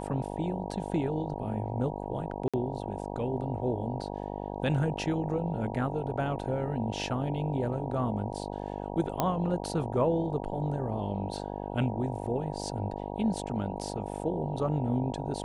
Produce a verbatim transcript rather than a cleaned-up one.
from field to field by milk-white bulls with golden horns. Then her children are gathered about her in shining yellow garments, with armlets of gold upon their arms, and with voice and instruments of forms unknown to the